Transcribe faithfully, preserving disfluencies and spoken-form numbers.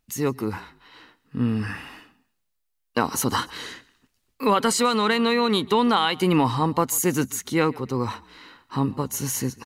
強く、うん。あ、そうだ。私はのれんのようにどんな相手にも反発せず付き合うことが、反発せず、